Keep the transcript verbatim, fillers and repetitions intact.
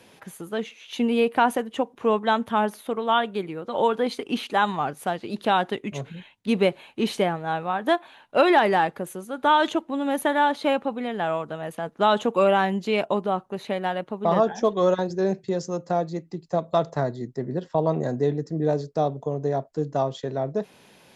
Kısızda. Şimdi Y K S'de çok problem tarzı sorular geliyordu. Orada işte işlem vardı. Sadece iki artı Hı üç hı. gibi işlemler vardı. Öyle alakasızdı. Daha çok bunu mesela şey yapabilirler orada mesela. Daha çok öğrenciye odaklı şeyler Daha yapabilirler. çok öğrencilerin piyasada tercih ettiği kitaplar tercih edilebilir falan. Yani devletin birazcık daha bu konuda yaptığı daha şeylerde